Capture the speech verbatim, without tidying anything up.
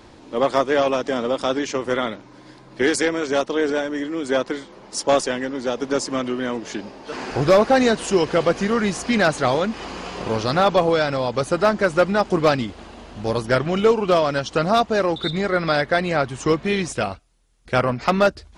لەبەر خاتری هاوڵاتیان لەبەر خاتری شۆفێرانە پێویست ئێمە زیاتر ڕێزایان بگرین و زیاتر سپاسیانگەن و زیاتر دەستیمان دووربینیان بکوشین. ڕووداوەکان یەکسووە کە بە تیرۆری سپی ناسراون ڕۆژانە بەهۆیانەوە بە سەدان کەس دەبنە قوربانی. بۆ ڕزگاربوون لەو ڕووداوانەش تەنها پەیڕەوکردنی ڕێنمایەکانی هاتوچۆ پێویستە. کارۆن محەممەد